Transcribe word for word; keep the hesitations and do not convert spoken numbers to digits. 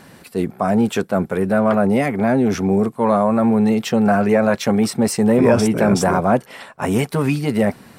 k tej pani, čo tam predávala, nejak na ňu žmúrkol a ona mu niečo naliala, čo my sme si nemohli jasne, tam jasne. dávať. A je to vidieť, jak